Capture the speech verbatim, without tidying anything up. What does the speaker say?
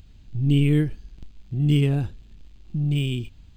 near, near, knee.